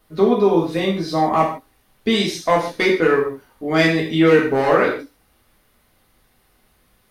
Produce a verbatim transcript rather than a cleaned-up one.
doodle things on a piece of paper when you're bored?